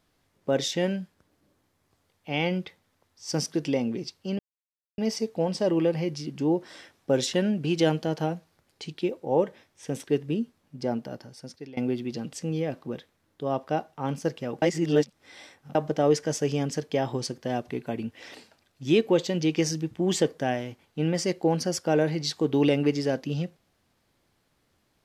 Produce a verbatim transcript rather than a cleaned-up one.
Persian and Sanskrit language, इनमें से कौन सा रूलर है जो पर्शियन भी जानता था, ठीक है, और संस्कृत भी जानता था, संस्कृत लैंग्वेज भी जानता, सिंह या अकबर। तो आपका आंसर क्या होगा, आप बताओ इसका सही आंसर क्या हो सकता है आपके अकॉर्डिंग। ये क्वेश्चन जेकेएसएस भी पूछ सकता है, इनमें से कौन सा स्कॉलर है जिसको दो लैंग्वेजेस आती हैं,